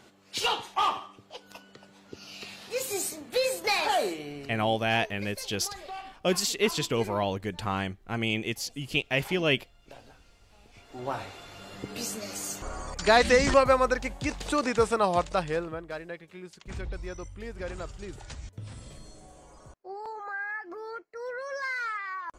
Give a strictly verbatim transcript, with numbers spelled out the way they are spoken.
Shut up! This is business! Hey. And all that, and it's just... Oh, it's just, it's just overall a good time. I mean, it's... You can't... I feel like... Why? Business. Guys, এইভাবে আমাদেরকে কিচ্ছু দিতেছে না। What the hell, man? গাড়িটা একটা কিছু কিছু একটা দিয়ে দাও, প্লিজ গাড়ি না, প্লিজ। ও মা গো টুরুলা।